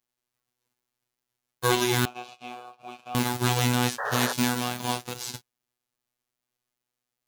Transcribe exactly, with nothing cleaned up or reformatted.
Earlier this year, we found a really nice place near my office.